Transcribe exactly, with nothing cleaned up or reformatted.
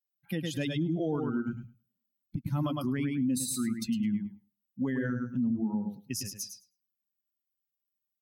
package that you ordered become a great mystery to you. Where in the world is it?